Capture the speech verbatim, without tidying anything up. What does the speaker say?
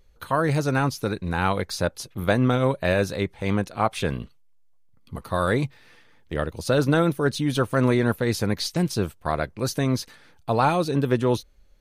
Mercari has announced that it now accepts Venmo as a payment option. Mercari, the article says, known for its user-friendly interface and extensive product listings, allows individuals